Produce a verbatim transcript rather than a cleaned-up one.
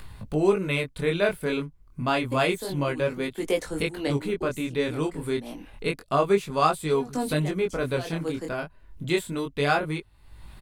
ਕਪੂਰ ਨੇ thriller film ਮਾਈ ਵਾਈਫਜ਼ murder ਵਿੱਚ ਇੱਕ ਦੁਖੀ ਪਤੀ ਦੇ ਰੂਪ ਵਿੱਚ ਇੱਕ ਅਵਿਸ਼ਵਾਸਯੋਗ ਸੰਜਮੀ ਪ੍ਰਦਰਸ਼ਨ ਕੀਤਾ, ਜਿਸ ਨੂੰ ਤਿਆਰ ਵੀ